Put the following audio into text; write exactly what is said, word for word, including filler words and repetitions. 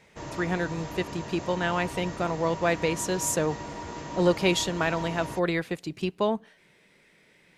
three hundred fifty people now, I think, on a worldwide basis. So a location might only have forty or fifty people.